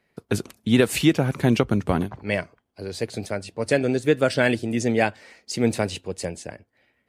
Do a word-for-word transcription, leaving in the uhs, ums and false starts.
Also jeder Vierte hat keinen Job in Spanien. Mehr, also sechsundzwanzig Prozent. Und es wird wahrscheinlich in diesem Jahr siebenundzwanzig Prozent sein.